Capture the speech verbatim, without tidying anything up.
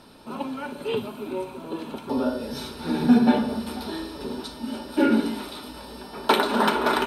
What about this?